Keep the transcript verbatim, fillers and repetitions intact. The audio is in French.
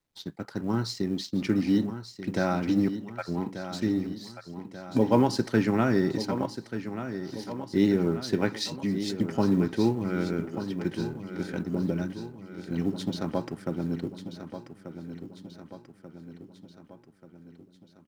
C'est pas très loin, c'est aussi une jolie ville. Puis tu as Avignon qui est pas loin. C'est bon, vraiment cette région-là est est sympa et heu, c'est vrai que si tu si tu prends une moto, heu, tu peux te tu peux faire des bonnes balades. Les routes sont sympas pour faire de la moto.